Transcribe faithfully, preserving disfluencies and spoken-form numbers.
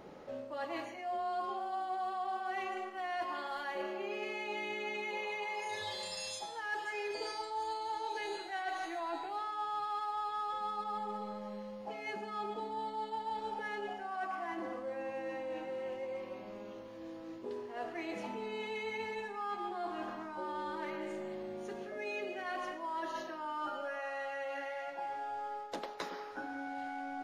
What is your voice that I hear? Every moment that you're gone is a moment dark and gray. Every tear a mother cries, it's a dream that's washed away.